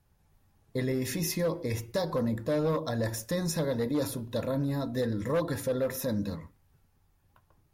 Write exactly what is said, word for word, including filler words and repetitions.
El edificio está conectado a la extensa galería subterránea del Rockefeller Center.